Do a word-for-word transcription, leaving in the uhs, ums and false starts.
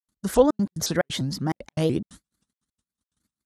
The following considerations may aid